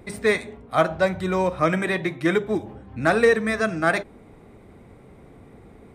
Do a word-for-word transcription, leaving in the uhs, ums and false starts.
ఇస్తే అర్ధం కిలో హనుమిరెడ్డి గెలుపు నల్లేరు మీద నడ